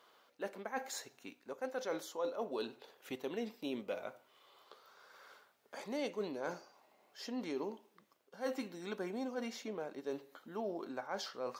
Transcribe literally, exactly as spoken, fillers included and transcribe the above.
لكن بعكس هيك لو كان ترجع للسؤال الأول في تمرين اثنين باء، احنا قلنا شو نديرو؟ هذه تقلبها يمين وهذه شمال. إذا لو العشرة